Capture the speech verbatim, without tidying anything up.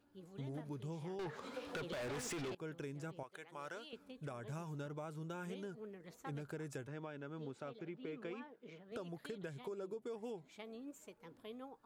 मूं ॿुधो हो त पेरिस जी लोकल ट्रेन जा पॉकेट मार ॾाढा हुनरबाज़ हूंदा आहिनि। इन करे जॾहिं मां इन में मुसाफ़िरी पे कई त मूंखे दहिको लॻो पियो हो।